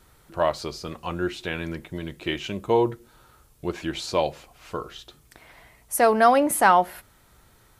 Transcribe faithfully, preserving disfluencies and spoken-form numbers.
process and understanding the communication code with yourself first. So knowing self,